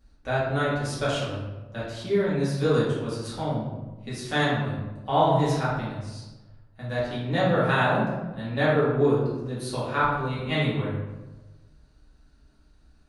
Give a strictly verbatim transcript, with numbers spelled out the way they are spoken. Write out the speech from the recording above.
that night especially, that here in this village was his home, his family, all his happiness, and that he never had and never would live so happily anywhere.